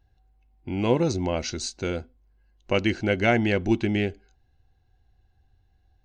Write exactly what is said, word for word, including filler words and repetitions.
но размашисто. Под их ногами, обутыми